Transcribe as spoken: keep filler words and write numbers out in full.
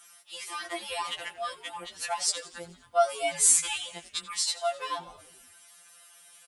He thought that he had but one door to thrust open, while he had a skein of doors to unravel.